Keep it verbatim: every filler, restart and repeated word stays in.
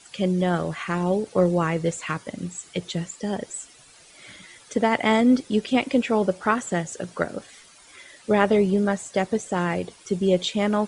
can know how or why this happens. It just does. To that end, you can't control the process of growth. Rather, you must step aside to be a channel